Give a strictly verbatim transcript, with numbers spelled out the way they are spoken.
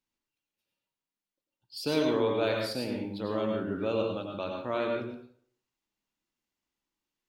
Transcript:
Several vaccines are under development by private